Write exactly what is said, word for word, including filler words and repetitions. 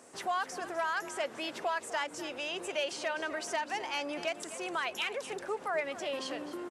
Beach Walks with Rocks at beach walks dot t v. Today's show number seven, and you get to see my Anderson Cooper imitation.